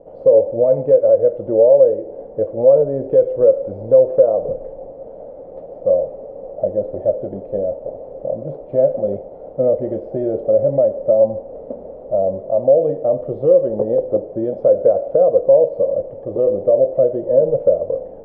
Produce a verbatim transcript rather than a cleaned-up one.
So if one get, I have to do all eight. If one of these gets ripped, there's no fabric. So I guess we have to be careful. So I'm just gently, I don't know if you can see this, but I have my thumb. Um, I'm only, I'm preserving the, the, the inside back fabric also. I have to preserve the double piping and the fabric.